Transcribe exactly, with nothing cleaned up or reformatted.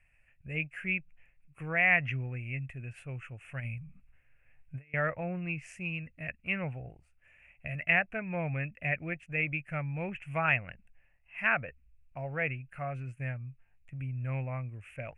They creep gradually into the social frame. They are only seen at intervals, and at the moment at which they become most violent, habit already causes them to be no longer felt.